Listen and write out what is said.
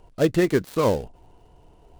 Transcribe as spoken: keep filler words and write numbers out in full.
I take it so.